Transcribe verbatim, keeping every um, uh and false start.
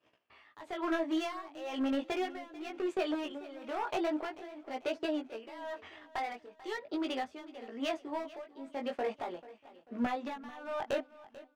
Hace algunos días, el Ministerio del Medio Ambiente celebró el encuentro de estrategias integradas para la gestión y mitigación del riesgo por incendios forestales, mal llamado E